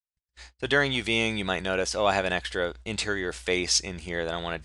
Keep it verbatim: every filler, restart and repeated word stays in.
So during UVing, you might notice, oh, I have an extra interior face in here that I want to